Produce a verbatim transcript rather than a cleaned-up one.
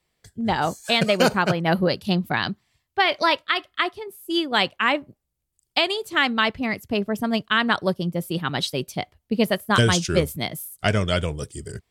No. And they would probably know who it came from. But like, I, I can see like I've, anytime my parents pay for something, I'm not looking to see how much they tip because that's not that's my true. business. I don't, I don't look either.